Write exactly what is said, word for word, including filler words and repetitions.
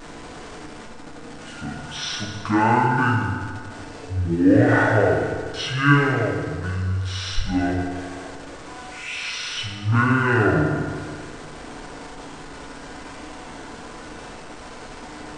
是甘霖磨好酱栗色 smell